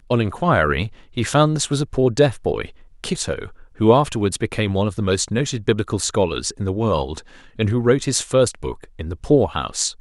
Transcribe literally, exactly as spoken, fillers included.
On inquiry, he found this was a poor deaf boy, Kitto, who afterwards became one of the most noted biblical scholars in the world, and who wrote his first book in the poorhouse.